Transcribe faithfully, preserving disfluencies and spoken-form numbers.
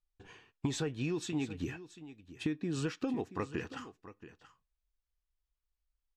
не садился нигде. Все это из-за штанов проклятых.